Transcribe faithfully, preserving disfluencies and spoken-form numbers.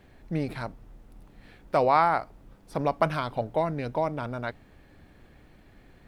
มีครับแต่ว่าสำหรับปัญหาของก้อนเนื้อก้อนนั้นนะ